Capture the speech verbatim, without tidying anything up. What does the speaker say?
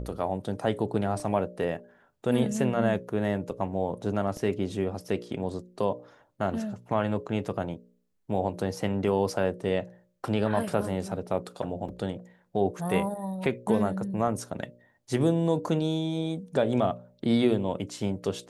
とか本当に大国に挟まれて、本当にせんななひゃくねんとかもじゅうななせいき、じゅうはっせいきもずっと、なんですか、隣の国とかにもう本当に占領されて、国が真っ二つにされたとかも本当に多くて、結構なんか、なんですかね、自分の国が今 イーユー の一員として